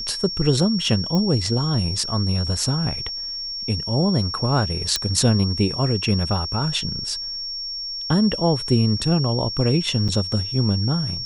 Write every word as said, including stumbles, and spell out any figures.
The presumption always lies on the other side, in all inquiries concerning the origin of our passions, and of the internal operations of the human mind.